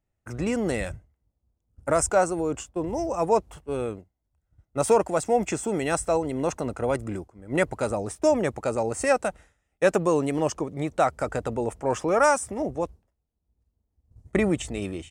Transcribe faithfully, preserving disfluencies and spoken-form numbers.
длинные, рассказывают, что ну, а вот э, на сорок восьмом часу меня стало немножко накрывать глюками. Мне показалось то, мне показалось это. Это было немножко не так, как это было в прошлый раз. Ну, вот привычные вещи.